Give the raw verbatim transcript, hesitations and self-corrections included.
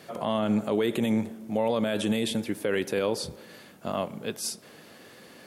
on awakening moral imagination through fairy tales. Um, it's